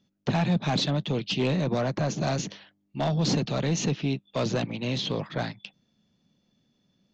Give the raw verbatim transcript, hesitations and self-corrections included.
طرح پرچم ترکیه عبارت است از ماه و ستاره سفید با زمینه سرخ رنگ.